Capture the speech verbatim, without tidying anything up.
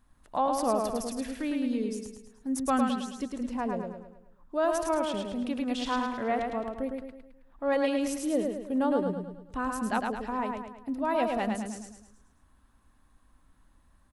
All salts was to be freely used, and sponges dipped in tallow. Worse torture than giving a shark a red-hot brick, or a lady steel crinoline fastened up with hide and wire fences.